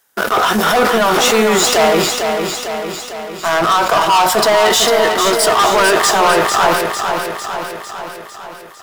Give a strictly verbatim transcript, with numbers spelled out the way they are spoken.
I'm hoping on Tuesday. Um, I've got half a day at shit. I work, so I. I